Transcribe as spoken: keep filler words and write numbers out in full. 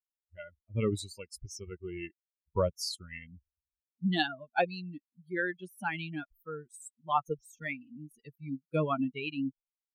Okay. I thought it was just like specifically Brett's strain. No, I mean, you're just signing up for lots of strains if you go on a dating